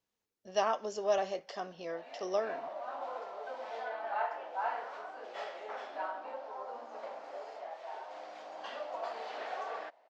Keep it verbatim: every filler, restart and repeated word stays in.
That was what I had come here to learn.